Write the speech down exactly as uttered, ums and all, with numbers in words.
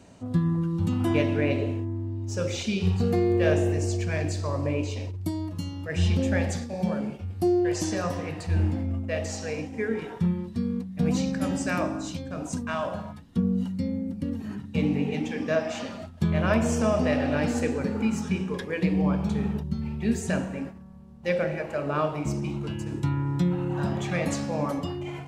Get ready. So she does this transformation where she transformed herself into that slave period. And when she comes out, she comes out in the introduction. And I saw that and I said, well, if these people really want to do something, they're going to have to allow these people to uh, transform